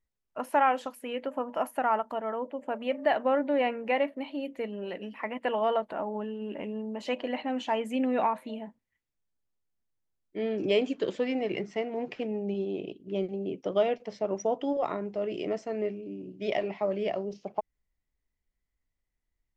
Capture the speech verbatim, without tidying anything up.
بتأثر على شخصيته، فبتأثر على قراراته، فبيبدأ برضو ينجرف ناحية ال- الحاجات الغلط أو ال- المشاكل اللي احنا مش عايزينه يقع فيها. مم. يعني انتي تقصدي ان الانسان ممكن ي- يعني تغير تصرفاته عن طريق مثلا البيئة اللي حواليه او الصحاب